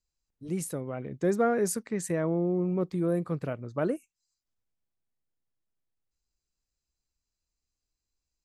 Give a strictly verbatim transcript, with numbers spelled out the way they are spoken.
Listo, vale. Entonces va eso que sea un motivo de encontrarnos, ¿vale?